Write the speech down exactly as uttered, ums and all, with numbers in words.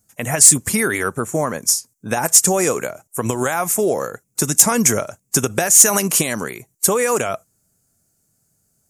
and has superior performance. That's Toyota. From the RAV four to the Tundra to the best-selling Camry, Toyota